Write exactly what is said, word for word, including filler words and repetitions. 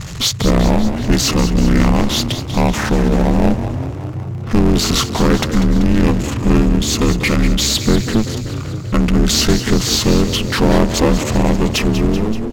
Still, he suddenly asked, after a while, who is this great enemy of whom Sir James speaketh, and who seeketh so to drive thy father to rule?